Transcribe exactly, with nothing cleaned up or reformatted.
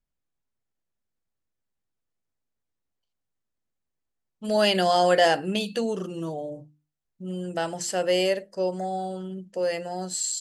Bueno, ahora mi turno. Mm, Vamos a ver cómo podemos